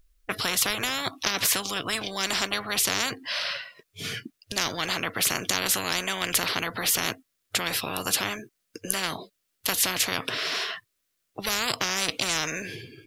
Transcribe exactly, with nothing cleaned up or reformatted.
place right now? Absolutely, one hundred percent. Not one hundred percent. That is a lie. No one's one hundred percent joyful all the time. No, that's not true. While I am